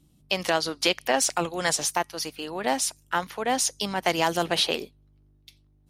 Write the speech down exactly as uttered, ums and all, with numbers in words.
Entre els objectes, algunes estàtues i figures, àmfores i material del vaixell.